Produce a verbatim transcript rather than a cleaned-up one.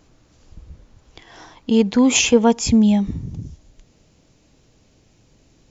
идущий во тьме